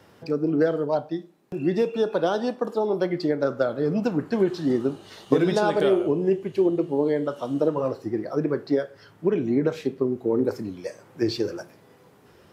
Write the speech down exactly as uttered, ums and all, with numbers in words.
അതിൽ വേറൊരു party B J പിയെ പരാജയപ്പെടുത്തണമെന്നുണ്ടെങ്കിൽ ചെയ്യേണ്ടത് എന്താണ്? എന്ത് വിട്ടുവീഴ്ച ചെയ്തും എല്ലാവരെയും ഒന്നിപ്പിച്ചുകൊണ്ട് പോകേണ്ട തന്ത്രമാണ് സ്വീകരിക്കുക. അതിന് പറ്റിയ ഒരു ലീഡർഷിപ്പും കോൺഗ്രസിനില്ല ദേശീയ തലത്തിൽ.